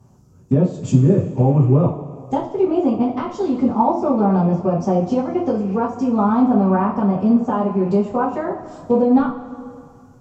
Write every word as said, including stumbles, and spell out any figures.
Yes, she did. All was well. That's pretty amazing. And actually, you can also learn on this website. Do you ever get those rusty lines on the rack on the inside of your dishwasher? Well, they're not